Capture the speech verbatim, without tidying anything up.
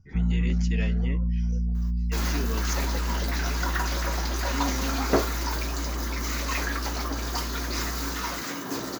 bigerekeranye yabyubatse ku nzu y'inyumba